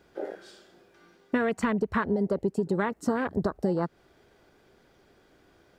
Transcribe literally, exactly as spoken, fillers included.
Maritime Department Deputy Director Doctor Yat